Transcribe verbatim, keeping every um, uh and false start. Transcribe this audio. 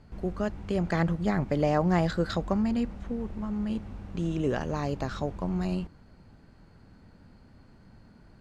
กูก็เตรียมการทุกอย่างไปแล้วไงคือเขาก็ไม่ได้พูดว่าไม่ดีหรืออะไรแต่เขาก็ไม่